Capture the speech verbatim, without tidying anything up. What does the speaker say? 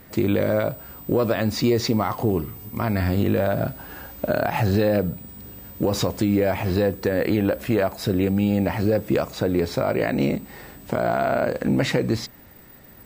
إلى وضع سياسي معقول، معناها إلى أحزاب وسطية، أحزاب في أقصى اليمين، أحزاب في أقصى اليسار، يعني فالمشهد